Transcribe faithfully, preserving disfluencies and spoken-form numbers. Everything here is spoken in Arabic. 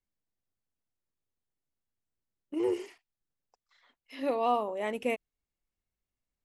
واو، يعني كام؟